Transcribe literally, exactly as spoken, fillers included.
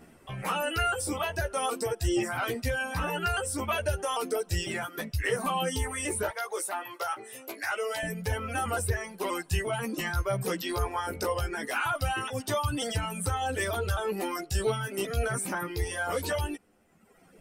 Ana subata toto di hanje, ana subata toto di ame. Leho iwi sanga go samba. Nalo endem na masengo diwani abako jiwa wanto wanagaba. Ujoni nyanza leo na ngu diwani na samia. Ujoni